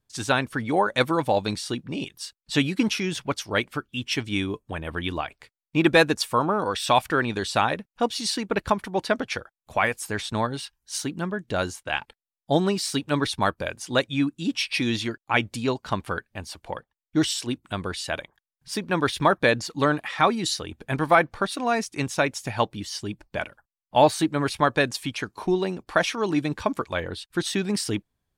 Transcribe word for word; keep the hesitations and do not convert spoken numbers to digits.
It's designed for your ever-evolving sleep needs, so you can choose what's right for each of you whenever you like. Need a bed that's firmer or softer on either side? Helps you sleep at a comfortable temperature. Quiets their snores? Sleep Number does that. Only Sleep Number smart beds let you each choose your ideal comfort and support, your Sleep Number setting. Sleep Number smart beds learn how you sleep and provide personalized insights to help you sleep better. All Sleep Number smart beds feature cooling, pressure-relieving comfort layers for soothing sleep